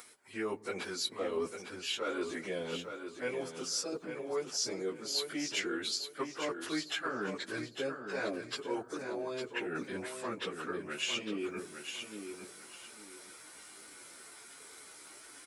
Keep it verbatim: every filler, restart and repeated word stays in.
He opened his mouth and shut it again, and with a sudden wincing of his features, abruptly turned and bent down to open the lantern in front of her machine.